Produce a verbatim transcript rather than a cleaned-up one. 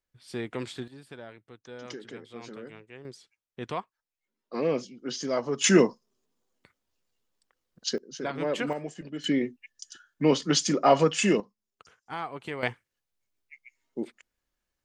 C'est, comme je te dis, c'est les Harry Potter, Ok, ok, ça c'est Divergent, vrai. Hunger Games. Et toi? Ah non, c'est l'aventure. C'est, c'est, La moi, moi, rupture? mon film préféré. Non, le style aventure. Ah, ok, ouais.